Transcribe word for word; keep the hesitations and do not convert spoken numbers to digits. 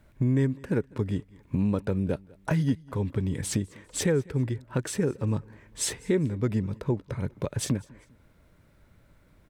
ꯅꯦꯝꯊꯔꯛꯄꯒꯤ ꯃꯇꯝꯗ ꯑꯩꯒꯤ ꯀꯣꯝꯄꯅꯤ ꯑꯁꯤ ꯁꯦꯜ-ꯊꯨꯝꯒꯤ ꯍꯛꯁꯦꯜ ꯑꯃ ꯁꯦꯝꯅꯕꯒꯤ ꯃꯊꯧ ꯇꯥꯔꯛꯄ ꯑꯁꯤꯅ